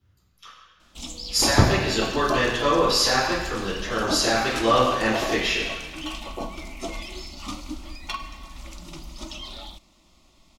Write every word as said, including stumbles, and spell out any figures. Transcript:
Sapphic is a portmanteau of sapphic from the term sapphic love and fiction.